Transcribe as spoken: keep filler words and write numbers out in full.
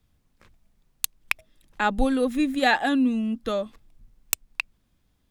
Abolo vivia enu ngtɔ.